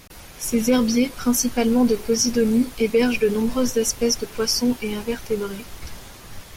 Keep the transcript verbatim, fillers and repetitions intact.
Ces herbiers, principalement de posidonie, hébergent de nombreuses espèces de poissons et invertébrés.